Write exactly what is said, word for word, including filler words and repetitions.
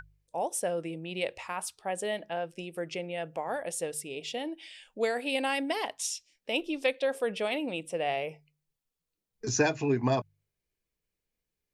also the immediate past president of the Virginia Bar Association, where he and I met. Thank you, Victor, for joining me today. It's absolutely my